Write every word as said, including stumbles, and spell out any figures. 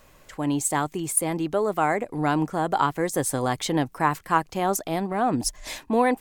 twenty Southeast Sandy Boulevard, Rum Club offers a selection of craft cocktails and rums. More information